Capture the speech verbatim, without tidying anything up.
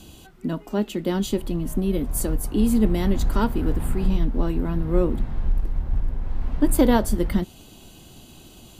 No clutch or downshifting is needed, so it's easy to manage coffee with a free hand while you're on the road. Let's head out to the country.